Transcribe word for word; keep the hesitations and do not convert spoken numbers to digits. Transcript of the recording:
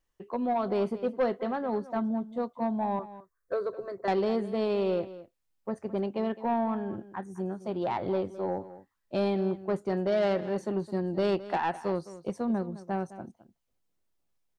como de ese tipo de temas, me gusta mucho como los documentales de, pues que tienen que ver con asesinos seriales o en cuestión de resolución de casos, eso me gusta bastante.